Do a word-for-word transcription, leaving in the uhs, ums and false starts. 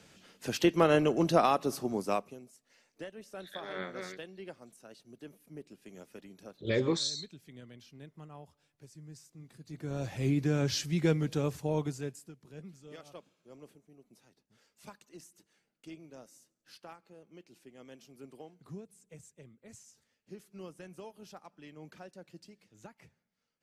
versteht man eine Unterart des Homo sapiens, der durch sein Verhalten das ständige Handzeichen mit dem Mittelfinger verdient hat. Legos. Äh, Mittelfingermenschen nennt man auch Pessimisten, Kritiker, Hater, Schwiegermütter, Vorgesetzte, Bremser. Ja, stopp, wir haben nur fünf Minuten Zeit. Fakt ist, gegen das starke Mittelfingermenschen-Syndrom, kurz S M S, hilft nur sensorische Ablehnung kalter Kritik. Sack.